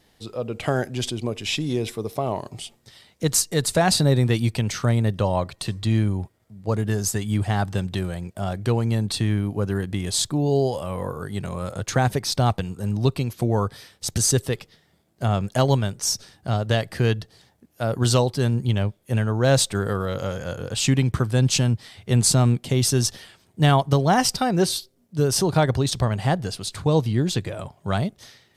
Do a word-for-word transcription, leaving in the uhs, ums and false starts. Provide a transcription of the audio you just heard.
a deterrent just as much as she is for the firearms. It's it's fascinating that you can train a dog to do what it is that you have them doing, uh, going into whether it be a school or, you know, a, a traffic stop and, and looking for specific um, elements uh, that could uh, result in, you know, in an arrest or, or a, a shooting prevention in some cases. Now, the last time this the Sylacauga Police Department had this was twelve years ago, right?